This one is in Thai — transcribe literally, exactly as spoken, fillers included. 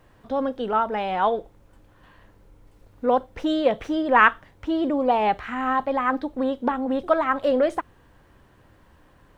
โทษมันกี่รอบแล้วรถพี่อ่ะพี่รักพี่ดูแลพาไปล้างทุกวีคบางวีคก็ล้างเองด้วยซ้ำ